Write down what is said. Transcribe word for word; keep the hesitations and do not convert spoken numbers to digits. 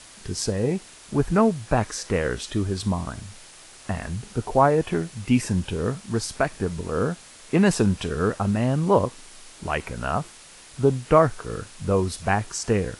to say, with no backstairs to his mind, and the quieter, decenter, respectabler, innocenter a man looked, like enough, the darker those backstairs.